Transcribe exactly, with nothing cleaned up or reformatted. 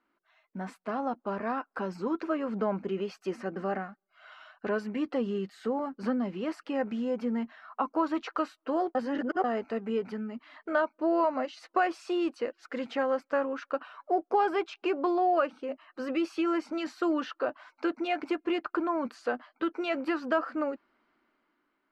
Настала пора козу твою в дом привести со двора. Разбито яйцо, занавески объедены, а козочка стол разрыдает обеденный. «На помощь! Спасите!» — вскричала старушка. «У козочки блохи!» — взбесилась несушка. «Тут негде приткнуться, тут негде вздохнуть».